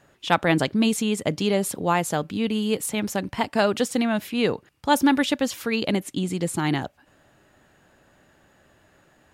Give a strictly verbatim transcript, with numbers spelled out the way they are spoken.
Shop brands like Macy's, Adidas, Y S L Beauty, Samsung, Petco, just to name a few. Plus, membership is free and it's easy to sign up.